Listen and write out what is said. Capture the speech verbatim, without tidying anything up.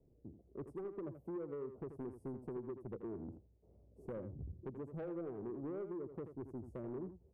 it's not going to feel very Christmassy until we get to the end. So, but just hold on. It will be a Christmassy sermon.